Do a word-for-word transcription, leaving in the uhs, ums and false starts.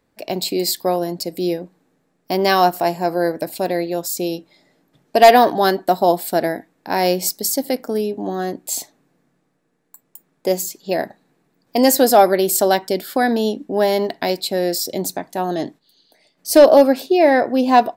and choose Scroll into View. And now if I hover over the footer, you'll see, but I don't want the whole footer. I specifically want this here. And this was already selected for me when I chose Inspect Element. So over here we have